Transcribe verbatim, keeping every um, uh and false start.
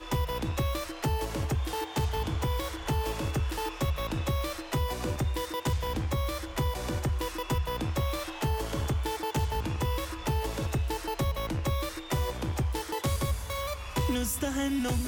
Nos daje no